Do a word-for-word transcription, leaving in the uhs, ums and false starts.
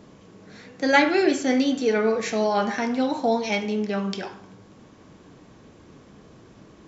the library recently did a roadshow on Han Yong Hong and Lim Leong Geok